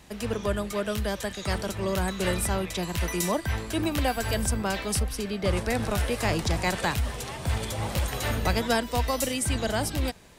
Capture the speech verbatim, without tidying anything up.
Lagi berbondong-bondong datang ke kantor Kelurahan Bilensawit, Jakarta Timur demi mendapatkan sembako subsidi dari Pemprov D K I Jakarta. Paket bahan pokok berisi beras, minyak